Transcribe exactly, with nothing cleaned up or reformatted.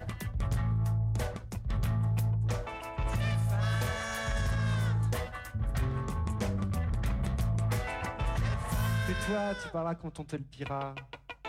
Toi, tu parleras quand on te le dira.